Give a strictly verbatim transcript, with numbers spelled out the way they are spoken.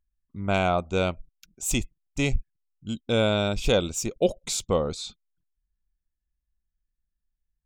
med eh, City, eh, Chelsea och Spurs.